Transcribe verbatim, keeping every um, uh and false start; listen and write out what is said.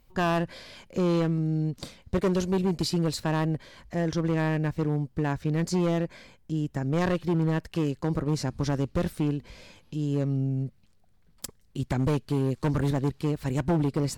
car, eh, perquè en dos mil vint-i-cinc els faran, eh, els obligaran a fer un pla financer, i també ha recriminat que Compromís ha posat de perfil i, eh, i també que Compromís va dir que faria públic les